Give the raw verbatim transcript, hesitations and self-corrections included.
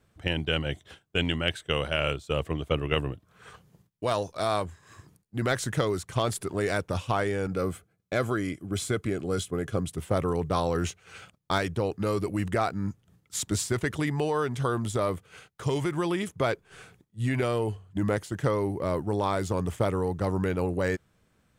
pandemic than New Mexico has uh, from the federal government? Well, uh, New Mexico is constantly at the high end of every recipient list when it comes to federal dollars. I don't know that we've gotten specifically more in terms of COVID relief, but you know New Mexico uh, relies on the federal government in a way